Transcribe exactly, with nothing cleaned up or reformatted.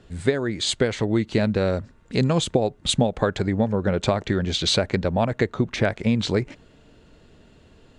Very special weekend, uh, in no small, small part to the woman we're going to talk to here in just a second, uh, Monica Kupchak Ainsley.